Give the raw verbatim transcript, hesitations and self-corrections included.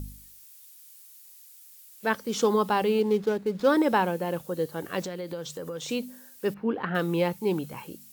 وقتی شما برای نجات جان برادر خودتان عجله داشته باشید، به پول اهمیت نمی دهید.